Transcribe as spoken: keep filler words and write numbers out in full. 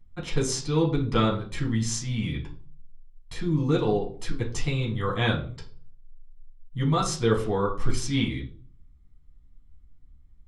Much has still been done to recede, too little to attain your end. You must therefore proceed.